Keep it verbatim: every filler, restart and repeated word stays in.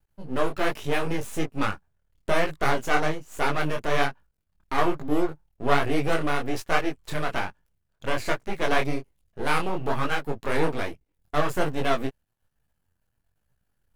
नौका खियाउने सिपमा तैर तालचालाई सामान्यतया आउटबोर्ड वा रिगरमा विस्तारित क्षमता र शक्तिका लागि लामो बहनाको प्रयोगलाई अवसर दिन